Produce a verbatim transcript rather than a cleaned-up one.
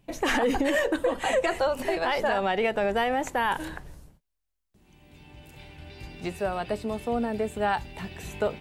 はい、どうもありがとうございました。はい、どうもありがとうございました。実は私もそうなんですが、託すと